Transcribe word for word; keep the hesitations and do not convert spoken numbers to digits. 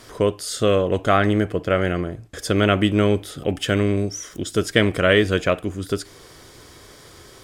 obchod s lokálními potravinami. Chceme nabídnout občanům v Ústeckém kraji, začátku v Ústeckém